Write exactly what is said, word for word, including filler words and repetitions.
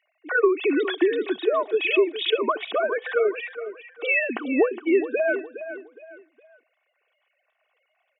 You two stand to tell the sheep so much by the coach. And what is that?